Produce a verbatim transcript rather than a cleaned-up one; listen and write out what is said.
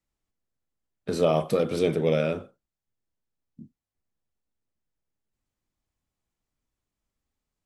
Esatto, è presente qual è?